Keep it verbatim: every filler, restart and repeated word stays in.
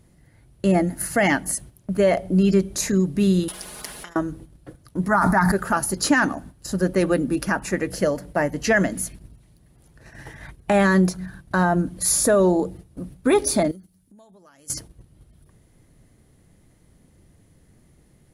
in France that needed to be um, brought back across the channel so that they wouldn't be captured or killed by the Germans. And um, so Britain